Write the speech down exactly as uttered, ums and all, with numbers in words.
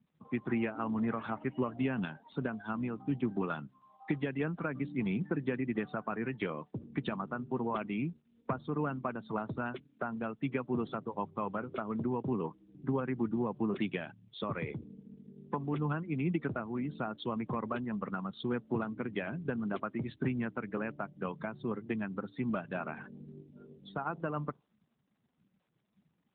Fitria Almuniroh Hafidhullah Diana, sedang hamil tujuh bulan. Kejadian tragis ini terjadi di Desa Parirejo, Kecamatan Purwowadi, Pasuruan pada Selasa, tanggal tiga puluh satu Oktober tahun dua ribu dua puluh tiga, sore. Pembunuhan ini diketahui saat suami korban yang bernama Sueb pulang kerja dan mendapati istrinya tergeletak di kasur dengan bersimbah darah. Saat dalam